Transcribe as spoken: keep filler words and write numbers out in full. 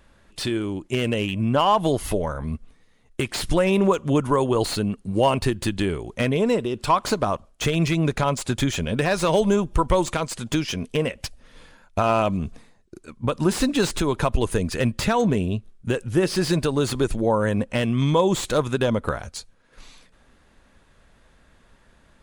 to, in a novel form, explain what Woodrow Wilson wanted to do. And in it, it talks about changing the Constitution. It has a whole new proposed Constitution in it. Um, but listen just to a couple of things and tell me that this isn't Elizabeth Warren and most of the Democrats.